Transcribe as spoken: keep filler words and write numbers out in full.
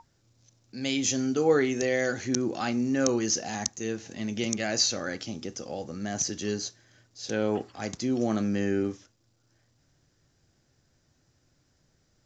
Majandori there, who I know is active. And again, guys, sorry I can't get to all the messages. So I do want to move